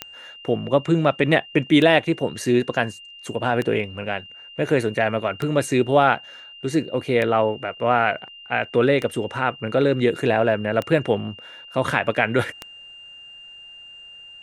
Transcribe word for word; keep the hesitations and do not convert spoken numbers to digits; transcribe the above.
ผมก็เพิ่งมาเป็นเนี่ยเป็นปีแรกที่ผมซื้อประกันสุขภาพให้ตัวเองเหมือนกันไม่เคยสนใจมาก่อนเพิ่งมาซื้อเพราะว่ารู้สึกโอเคเราแบบว่าอ่าตัวเลขกับสุขภาพมันก็เริ่มเยอะขึ้นแล้วอะไรแบบนี้แล้วเพื่อนผมเขาขายประกันด้วย